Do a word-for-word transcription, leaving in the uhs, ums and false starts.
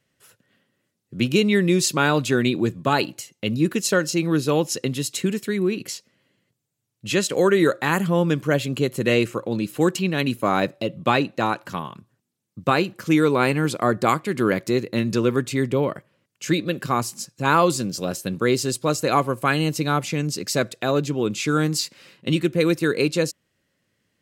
Begin your new smile journey with Byte, and you could start seeing results in just two to three weeks. Just order your at-home impression kit today for only fourteen ninety-five dollars at byte dot com. Byte clear aligners are doctor-directed and delivered to your door. Treatment costs thousands less than braces, plus they offer financing options, accept eligible insurance, and you could pay with your H S